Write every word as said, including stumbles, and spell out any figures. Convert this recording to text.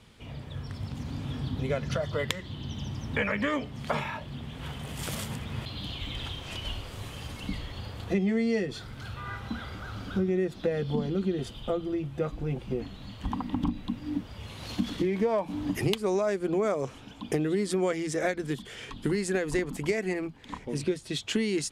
You got a track record? And I do! And here he is. Look at this bad boy. Look at this ugly duckling here. Here you go. And he's alive and well. And the reason why he's out of the, the reason I was able to get him is because this tree is